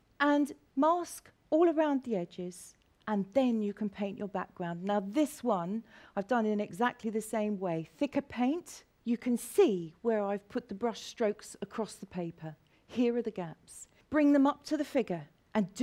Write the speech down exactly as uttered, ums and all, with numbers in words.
And mask all around the edges, and then you can paint your background. Now this one, I've done in exactly the same way. Thicker paint, you can see where I've put the brush strokes across the paper. Here are the gaps. Bring them up to the figure and do